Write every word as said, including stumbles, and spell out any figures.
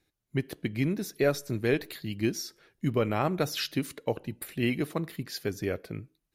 Mit Beginn des Ersten Weltkrieges übernahm das Stift auch die Pflege von Kriegsversehrten.